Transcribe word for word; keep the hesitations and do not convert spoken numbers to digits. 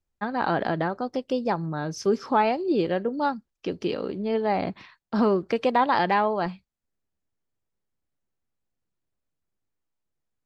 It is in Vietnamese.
Nó là ở ở đó có cái cái dòng mà suối khoáng gì đó đúng không, kiểu kiểu như là ừ cái cái đó là ở đâu vậy?